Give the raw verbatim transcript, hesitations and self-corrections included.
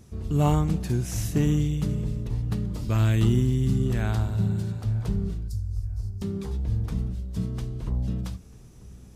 Long to see Bahia.